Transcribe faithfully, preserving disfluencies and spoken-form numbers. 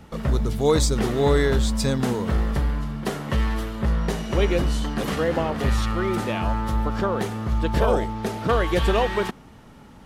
With the voice of the Warriors, Tim Roye. Wiggins and Draymond will screen now for Curry. To Curry. Oh. Curry gets it open.